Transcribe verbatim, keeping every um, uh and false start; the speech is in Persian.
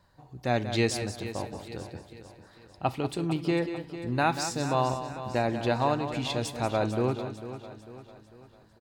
در جسم اتفاق افتاده. افلاطون میگه نفس ما در جهان پیش از تولد